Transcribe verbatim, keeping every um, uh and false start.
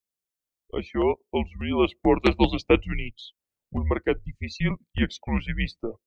Això els obrí les portes dels Estats Units, un mercat difícil i exclusivista.